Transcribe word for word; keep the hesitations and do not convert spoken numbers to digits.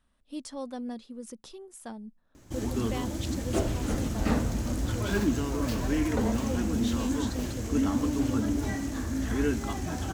He told them that he was a king's son, would be banished to this castle.